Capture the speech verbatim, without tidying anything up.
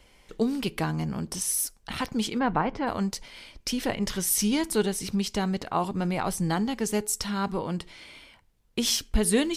umgegangen. Und das hat mich immer weiter und tiefer interessiert, sodass ich mich damit auch immer mehr auseinandergesetzt habe. Und ich persönlich